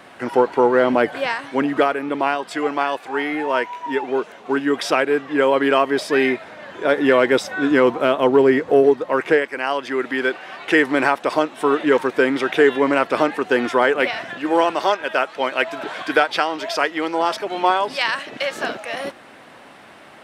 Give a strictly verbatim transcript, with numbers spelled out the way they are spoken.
for it program, like yeah. when you got into mile two and mile three, like you, were were you excited? You know, I mean, obviously, uh, you know, I guess you know a, a really old archaic analogy would be that cavemen have to hunt for you know for things, or cave women have to hunt for things, right? Like yeah. you were on the hunt at that point. Like, did, did that challenge excite you in the last couple of miles? Yeah, it felt good.